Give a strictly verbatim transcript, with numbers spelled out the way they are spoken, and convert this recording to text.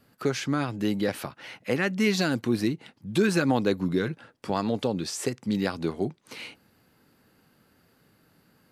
cauchemar des GAFA. Elle a déjà imposé deux amendes à Google pour un montant de sept milliards d'euros.